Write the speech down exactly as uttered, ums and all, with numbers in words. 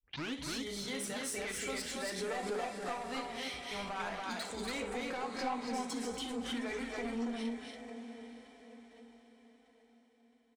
qui est lié, c'est-à-dire c'est quelque chose qui va être de l'ordre de leur corvée et on va y trouver aucun point positif ou plus-value pour nous.